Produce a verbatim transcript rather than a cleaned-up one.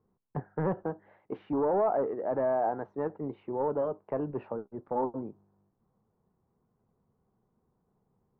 الشيواوا. انا انا سمعت ان الشيواوا دوت كلب شيطاني.